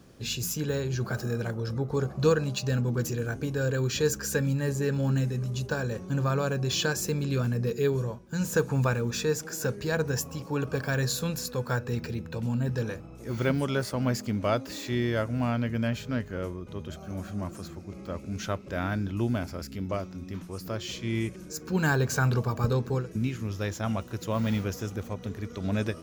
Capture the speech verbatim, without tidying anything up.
și Sile, jucate de Dragoș Bucur, dornici de îmbogățire rapidă, reușesc să mineze monede digitale în valoare de șase milioane de euro, însă cumva reușesc să piardă sticul pe care sunt stocate criptomonedele. Vremurile s-au mai schimbat și acum ne gândeam și noi că totuși primul film a fost făcut acum șapte ani, lumea s-a schimbat în timpul ăsta și... Spune Alexandru Papadopol. Nici nu-ți dai seama câți oameni investesc de fapt în criptomonede.